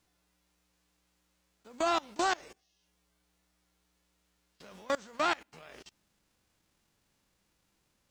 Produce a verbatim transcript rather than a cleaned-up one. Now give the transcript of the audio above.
The wrong place. So where's the right place?